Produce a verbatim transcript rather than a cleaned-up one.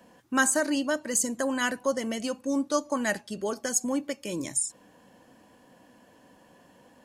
Más arriba presenta un arco de medio punto con arquivoltas muy pequeñas.